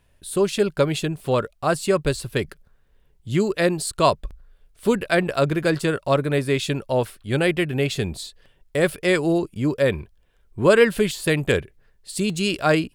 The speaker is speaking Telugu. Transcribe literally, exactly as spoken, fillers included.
social commission for Asia Pacific, U N స్కాప్, food and agriculture organisation of United nations, F A oh U N, world fish centre, C G I